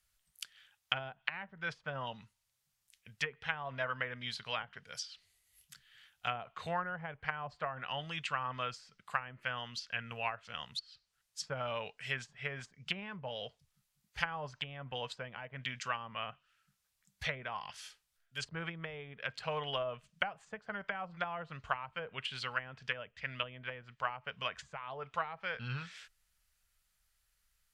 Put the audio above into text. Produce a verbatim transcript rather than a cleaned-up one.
Uh, after this film, Dick Powell never made a musical after this. Uh, Coroner had Powell star in only dramas, crime films, and noir films. So his his gamble, Powell's gamble of saying, I can do drama, paid off. This movie made a total of about six hundred thousand dollars in profit, which is around today like ten million dollars today in profit, but like solid profit. Mm-hmm.